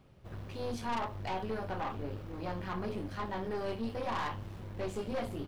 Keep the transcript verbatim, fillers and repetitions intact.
พี่ชอบแอดเรื่องตลอดเลยหนูยังทำไม่ถึงขั้นนั้นเลยพี่ก็อย่าไปซีเรียสสิ